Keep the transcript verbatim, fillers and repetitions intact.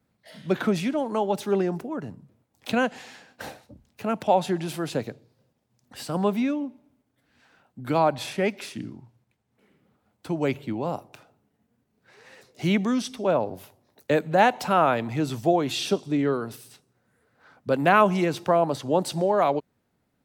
because you don't know what's really important. Can I, can I pause here just for a second? Some of you, God shakes you to wake you up. Hebrews twelve, at that time his voice shook the earth, but now he has promised, once more I will